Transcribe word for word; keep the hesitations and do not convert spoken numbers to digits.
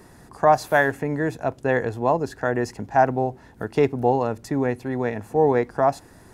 Crossfire fingers up there as well. This card is compatible or capable of two-way, three-way, and four-way cross.